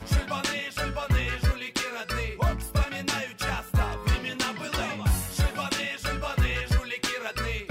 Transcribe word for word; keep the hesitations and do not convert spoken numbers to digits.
Шибаны, шибаны, жулики родные, вспоминаю часто времена былые. Шибаны, шибаны, жулики родные.